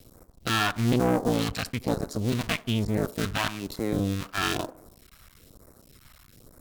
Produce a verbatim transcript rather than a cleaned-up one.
uh, mineral oil just because it's a little bit easier for them to uh,